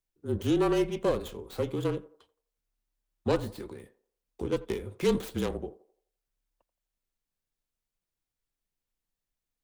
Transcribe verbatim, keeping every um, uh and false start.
じゅうななエーピー パワーでしょ。最強じゃね？マジ強くね。これだって、ケンプスプじゃん、ほぼ。